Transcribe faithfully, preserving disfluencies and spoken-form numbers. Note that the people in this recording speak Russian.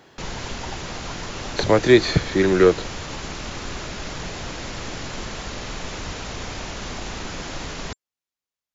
смотреть фильм лед.